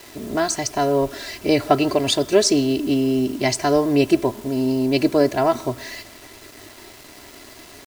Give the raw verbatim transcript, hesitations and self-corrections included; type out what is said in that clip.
Más ha estado eh, Joaquín con nosotros y, y, y ha estado mi equipo, mi, mi equipo de trabajo.